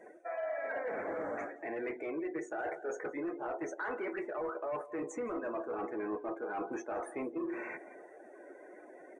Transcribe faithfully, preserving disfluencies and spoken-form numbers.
Eine Legende besagt, dass Kabinenpartys angeblich auch auf den Zimmern der Maturantinnen und Maturanten stattfinden.